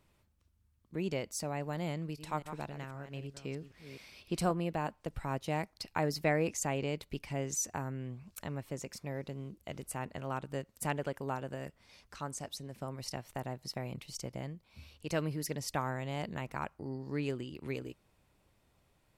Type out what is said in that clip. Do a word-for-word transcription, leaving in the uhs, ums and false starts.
read it. So I went in. We talked for about an hour, maybe two. He told me about the project. I was very excited because um, I'm a physics nerd, and, and it sound, and a lot of the it sounded like a lot of the concepts in the film were stuff that I was very interested in. He told me he was going to star in it, and I got really, really